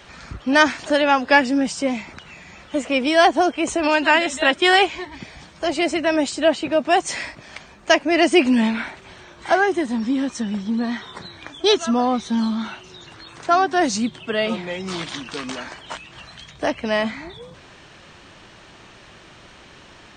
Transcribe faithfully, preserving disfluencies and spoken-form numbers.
No, tady vám ukážeme ještě hezký výlet. Holky se momentálně ztratily, takže jestli tam ještě další kopec, tak my rezignujeme. A dejte ten výhled, co vidíme. Nic moc, no. Tam to je hříb, prej. To není hříb tohle. Tak ne.